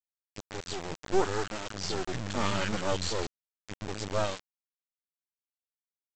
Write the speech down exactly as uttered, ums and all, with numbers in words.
was a reporter, not exerting time, and also was about